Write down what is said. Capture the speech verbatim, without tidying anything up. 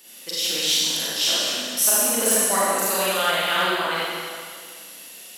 situation with our children. Something that was important was going on and how we wanted